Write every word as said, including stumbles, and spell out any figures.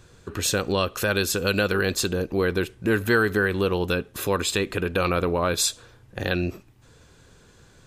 percent luck. That is another incident where there's there's very, very little that Florida State could have done otherwise. And